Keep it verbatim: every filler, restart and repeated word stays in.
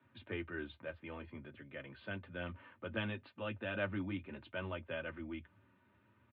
newspapers, that's the only thing that they're getting sent to them. But then it's like that every week, and it's been like that every week.